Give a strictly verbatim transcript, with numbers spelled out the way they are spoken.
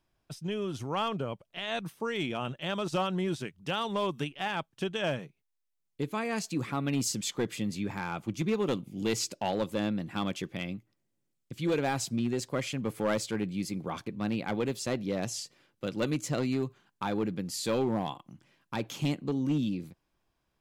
News Roundup ad-free on Amazon Music. Download the app today. If I asked you how many subscriptions you have, would you be able to list all of them and how much you're paying? If you would have asked me this question before I started using Rocket Money, I would have said yes, but let me tell you, I would have been so wrong. I can't believe